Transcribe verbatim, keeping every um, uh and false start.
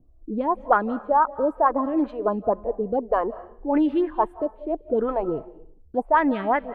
या स्वामीच्या असाधारण जीवन पद्धतीबद्दल कोणीही हस्तक्षेप करू नये असा न्यायाधीश